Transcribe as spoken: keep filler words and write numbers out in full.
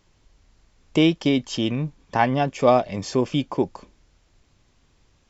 Tay Kay Chin Tanya Chua and Sophia Cooke